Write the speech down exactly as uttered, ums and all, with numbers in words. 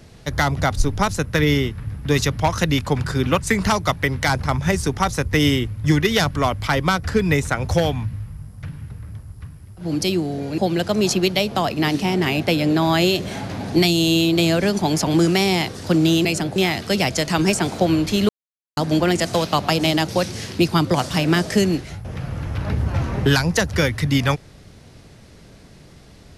กรรมกับสุภาพสตรีโดยเฉพาะคดีข่มขืนลดซึ่งเท่ากับเป็นการทำให้สุภาพสตรีอยู่ได้อย่างปลอดภัยมากขึ้นในสังคมผมจะอยู่ผมแล้วก็มีชีวิตได้ต่ออีกนานแค่ไหนแต่อย่างน้อยในในเรื่องของสองมือแม่คนนี้ในสังคมเนี่ยก็อยากจะทำให้สังคมที่ลูกเราผมกำลังจะโตต่อไปในอนาคตมีความปลอดภัยมากขึ้นหลังจากเกิดคดีน้อง